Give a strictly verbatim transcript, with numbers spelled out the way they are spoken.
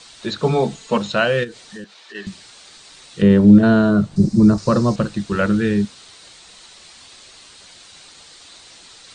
Es como forzar el- el- el, eh, una, una forma particular de,